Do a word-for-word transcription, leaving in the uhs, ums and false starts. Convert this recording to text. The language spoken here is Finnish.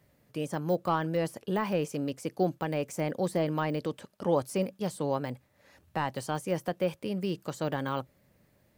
Tiinsä mukaan myös läheisimmiksi kumppaneikseen usein mainitut Ruotsin ja Suomen. Päätös asiasta tehtiin viikko sodan alkuun.